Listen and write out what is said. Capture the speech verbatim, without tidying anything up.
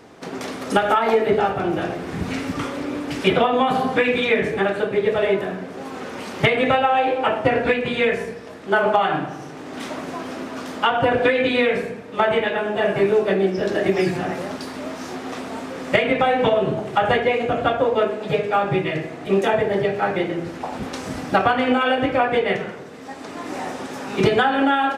na tayo nitatanda. It almost twenty years na nagsubidyo pala ito. Hindi balay after twenty years narban. After twenty years madinagandar di lugan minsan sa dimesa. Hindi pa ipon at dyan itatatugon iyang cabinet. Yung cabinet na iyang cabinet. Napaninalan di cabinet. Itinalo na